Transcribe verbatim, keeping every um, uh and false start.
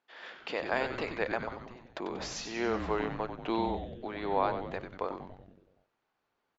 Can I take the M R T to Sri Veeramuthu Muneeswaran Temple?